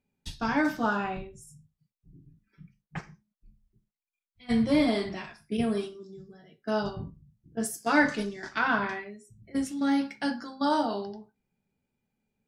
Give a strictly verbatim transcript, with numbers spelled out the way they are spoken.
fireflies. And then that feeling when you let it go, the spark in your eyes is like a glow.